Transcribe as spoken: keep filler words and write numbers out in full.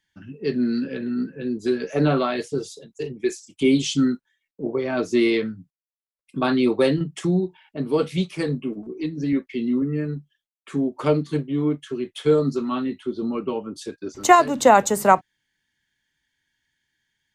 in, in, in the analysis and the investigation where the money went to and what we can do in the European Union to contribute to return the money to the Moldovan citizens. Ce aduce acest raport?